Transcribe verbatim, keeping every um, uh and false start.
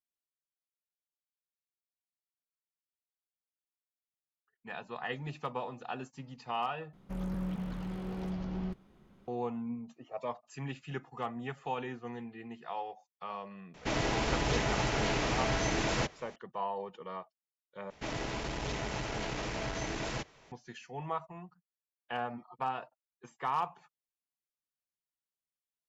Ja, also eigentlich war bei uns alles digital und ich hatte auch ziemlich viele Programmiervorlesungen, in denen ich auch ähm, eine Website gebaut oder äh, musste ich schon machen. Ähm, aber es gab